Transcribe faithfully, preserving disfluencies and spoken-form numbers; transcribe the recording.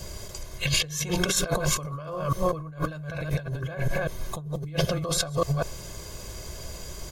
El recinto está conformado por una planta rectangular con cubierta y dos aguas.